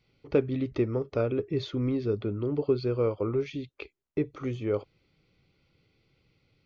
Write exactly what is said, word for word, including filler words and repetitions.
La comptabilité mentale est soumise à de nombreuses erreurs logiques et plusieurs